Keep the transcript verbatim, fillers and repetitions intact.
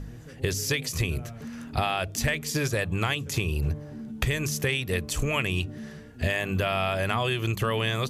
is sixteenth. Uh, Texas at nineteen. Penn State at twenty. And uh, and I'll even throw in, let's